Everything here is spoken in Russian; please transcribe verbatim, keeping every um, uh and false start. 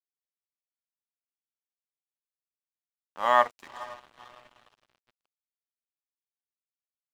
artik